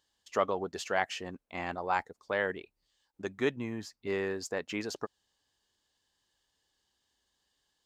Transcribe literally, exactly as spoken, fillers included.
struggle with distraction and a lack of clarity. The good news is that Jesus